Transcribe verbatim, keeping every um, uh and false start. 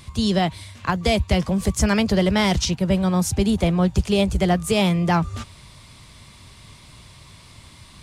attive addette al confezionamento delle merci che vengono spedite ai molti clienti dell'azienda.